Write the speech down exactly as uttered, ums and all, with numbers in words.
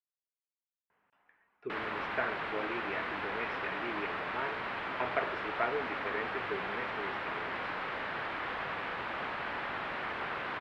Turkmenistán, Bolivia, Indonesia, Libia y Omán han participado en diferentes reuniones ministeriales.